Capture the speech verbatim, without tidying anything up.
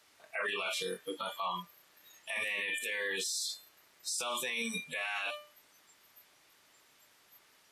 every lecture with my phone. And then if there's something that